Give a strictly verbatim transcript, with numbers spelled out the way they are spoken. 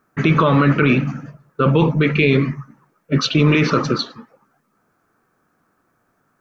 Witty commentary, the book became extremely successful.